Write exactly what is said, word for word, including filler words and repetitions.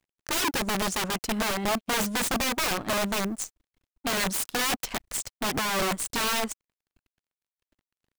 God delivers over to him his visible will and events, an obscure text that now mysterious